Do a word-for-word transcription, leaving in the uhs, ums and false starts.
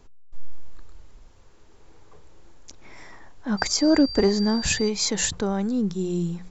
актеры признавшиеся что они геи